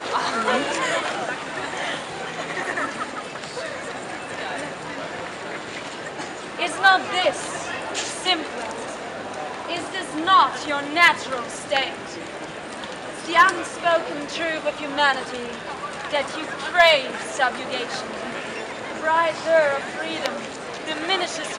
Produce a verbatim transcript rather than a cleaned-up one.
Is not this simple? Is this not your natural state? It's the unspoken truth of humanity that you crave subjugation. The bright lure of freedom diminishes